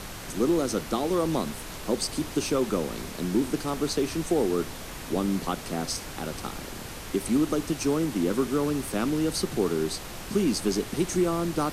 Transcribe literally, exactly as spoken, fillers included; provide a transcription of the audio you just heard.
As little as a dollar a month helps keep the show going and move the conversation forward, one podcast at a time. If you would like to join the ever-growing family of supporters, please visit patreon dot